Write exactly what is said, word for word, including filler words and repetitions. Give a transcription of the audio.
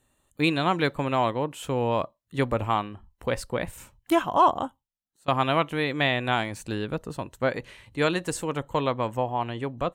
Och innan han blev kommunalråd så jobbade han på S K F. Jaha. Så han har varit med i näringslivet och sånt. Jag har lite svårt att kolla bara vad han har jobbat